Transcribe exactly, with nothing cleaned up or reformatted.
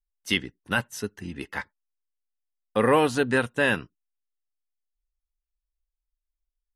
девятнадцатый века. Роза Бертен.